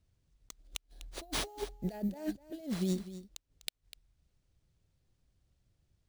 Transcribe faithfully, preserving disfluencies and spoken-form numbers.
Fofo, dada kple vi.